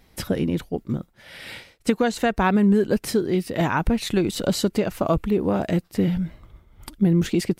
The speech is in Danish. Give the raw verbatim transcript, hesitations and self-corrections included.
træde ind i et rum med. Det kunne også være bare, at man midlertidigt er arbejdsløs, og så derfor oplever, at øh, man måske skal